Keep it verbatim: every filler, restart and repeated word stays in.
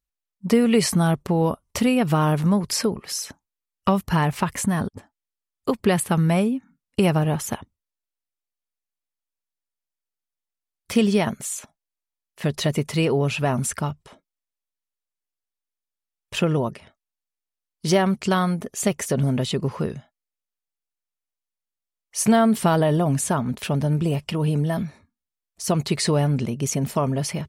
Du lyssnar på Tre varv motsols av Per Faxneld. Uppläst av mig, Eva Röse. Till Jens, för trettiotre års vänskap. Prolog. Jämtland sextonhundratjugosju. Snön faller långsamt från den blekgrå himlen, som tycks oändlig i sin formlöshet.